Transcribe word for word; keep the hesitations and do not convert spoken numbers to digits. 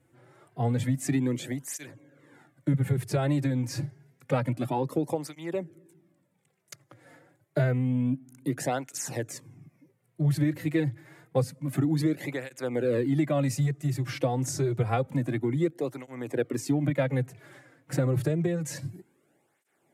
Alle Schweizerinnen und Schweizer über fünfzehn konsumieren gelegentlich Alkohol. konsumieren. Ähm, ihr seht, es hat Auswirkungen, was für Auswirkungen hat, wenn man äh, illegalisierte Substanzen überhaupt nicht reguliert oder nur mit Repression begegnet. Das sehen wir auf dem Bild.